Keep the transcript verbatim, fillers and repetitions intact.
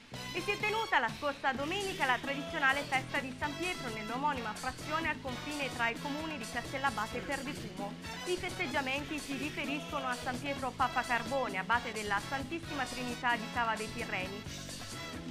E si è tenuta la scorsa domenica la tradizionale festa di San Pietro nell'omonima frazione al confine tra i comuni di Castellabate e Terdefumo. I festeggiamenti si riferiscono a San Pietro Papa Carbone, abate della Santissima Trinità di Cava dei Tirreni.